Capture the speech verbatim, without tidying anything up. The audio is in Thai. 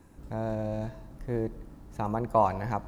เอ่อคือสามวันก่อนนะครับ